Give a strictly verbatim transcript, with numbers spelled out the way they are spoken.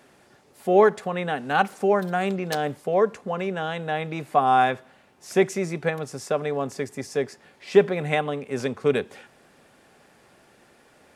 four twenty-nine, not four ninety-nine, four twenty-nine ninety-five. Six easy payments of seventy-one sixty-six. Shipping and handling is included.